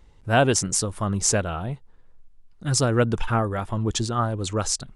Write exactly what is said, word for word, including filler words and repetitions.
"That isn't so funny," said I, as I read the paragraph on which his eye was resting.